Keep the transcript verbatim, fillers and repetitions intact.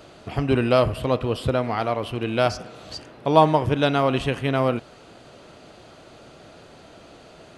الحمد لله والصلاة والسلام على رسول الله. اللهم اغفر لنا ولشيخنا